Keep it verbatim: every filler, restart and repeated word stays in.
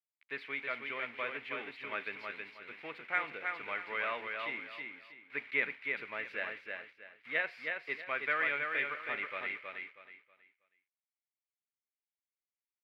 This week I'm joined by the Jules to my Vincent, the Quarter Pounder to my Royale with cheese, the Gimp to my Zed. Yes, yes, it's my very own favourite honey bunny.